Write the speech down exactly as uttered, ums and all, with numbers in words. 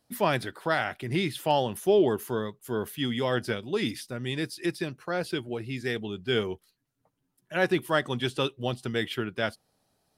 he finds a crack and he's falling forward for, for a few yards at least. I mean, it's, it's impressive what he's able to do. And I think Franklin just does, wants to make sure that that's